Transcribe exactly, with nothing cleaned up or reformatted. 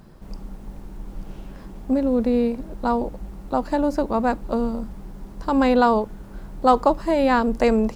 ไม่รู้ดิเราเราแค่รู้สึกว่าแบบเออทำไมเราเราก็พยายามเต็ม